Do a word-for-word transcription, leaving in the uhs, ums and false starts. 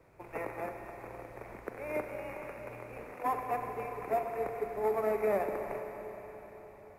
seventeen, again.